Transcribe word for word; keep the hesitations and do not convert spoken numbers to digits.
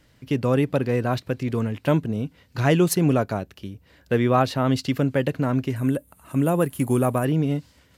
के दौरे पर गए राष्ट्रपति डोनाल्ड ट्रंप ने घायलों से मुलाकात की। रविवार शाम स्टीफन पैडक नाम के हमला हमलावर की गोलाबारी में